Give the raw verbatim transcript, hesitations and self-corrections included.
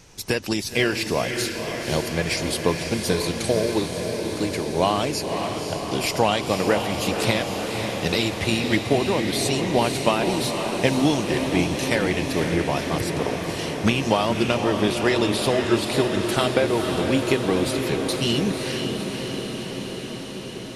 Deadly airstrikes. Health Ministry spokesman says the toll will likely to rise after the strike on a refugee camp. An A P reporter on the scene watched bodies and wounded being carried into a nearby hospital. Meanwhile, the number of Israeli soldiers killed in combat over the weekend rose to fifteen.